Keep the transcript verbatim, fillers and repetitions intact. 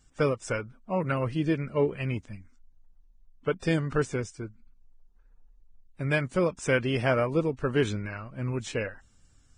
Philip said, "Oh, no, he didn't owe anything." But Tim persisted. And then Philip said he had a little provision now and would share.